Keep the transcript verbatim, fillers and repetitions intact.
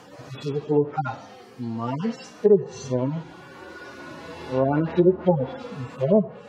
Eu vou colocar mais pressão lá naquele ponto. Então,